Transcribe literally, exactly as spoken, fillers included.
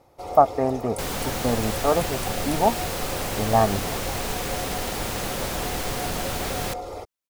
papel de supervisor ejecutivo del anime.